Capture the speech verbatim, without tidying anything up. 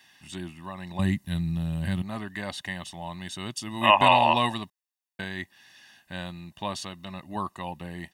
is running late and uh, had another guest cancel on me. So it's we've uh-huh. been all over the day, and plus I've been at work all day.